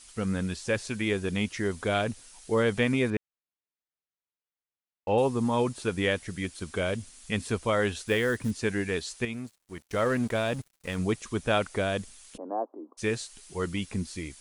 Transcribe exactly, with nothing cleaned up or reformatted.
from the necessity of the nature of God, or of any of the all the modes of the attributes of God, insofar as they are considered as things which are in God, and which without God cannot exist or be conceived.